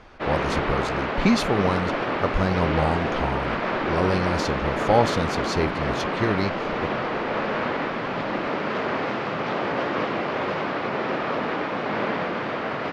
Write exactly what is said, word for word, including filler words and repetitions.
while the supposedly peaceful ones are playing a long con, lulling us into a false sense of safety and security.